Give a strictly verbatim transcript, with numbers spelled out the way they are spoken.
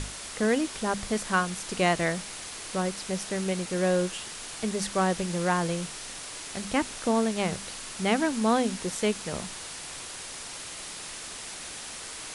Curly clapped his hands together, writes Mister Minnie-de-Roge in describing the rally, and kept calling out, "Never mind the signal."